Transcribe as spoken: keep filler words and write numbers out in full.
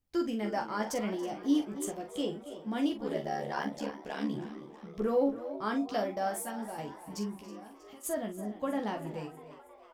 ಹತ್ತು ದಿನದ ಆಚರಣೆಯ ಈ ಉತ್ಸವಕ್ಕೆ ಮಣಿಪುರದ ರಾಜ್ಯ ಪ್ರಾಣಿ ಬ್ರೋ ಆಂಟ್ಲರ್ಡ ಸಂಗಾಯ್ ಜಿಂಕೆಯ ಹೆಸರನ್ನು ಕೊಡಲಾಗಿದೆ.